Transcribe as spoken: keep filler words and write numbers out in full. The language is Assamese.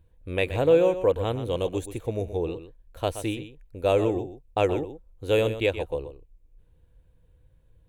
মেঘালয়ৰ প্ৰধান জনগোষ্ঠীসমূহ হ'ল খাচী, গাৰো আৰু জয়ন্তীয়াসকল।